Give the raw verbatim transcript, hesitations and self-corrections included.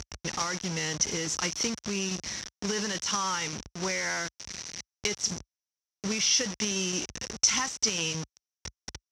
argument is I think we live in a time where it's we should be testing